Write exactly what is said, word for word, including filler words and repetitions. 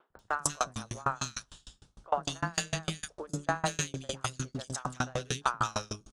ทราบก่อนครับว่าก่อนหน้านี้คุณได้มีไปทำกิจกรรมอะไรหรือเปล่า